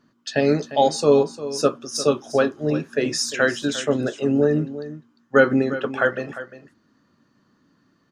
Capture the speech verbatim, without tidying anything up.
Tang also subsequently faced charges from the Inland Revenue Department.